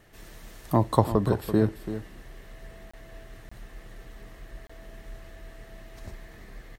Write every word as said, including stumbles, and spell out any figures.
I'll cough I'll a bit cough for, a you. Bit for you.